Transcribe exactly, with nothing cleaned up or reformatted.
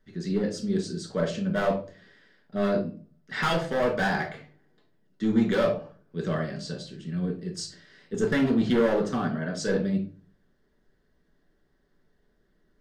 because he asked me this question about uh, how far back do we go with our ancestors? You know, it, it's it's a thing that we hear all the time, right? I've said it many